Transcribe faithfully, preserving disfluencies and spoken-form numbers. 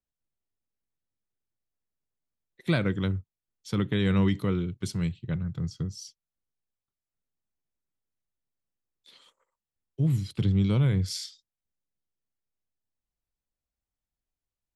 Claro, claro. Solo que yo no ubico el peso mexicano, entonces. Uf, tres mil dólares.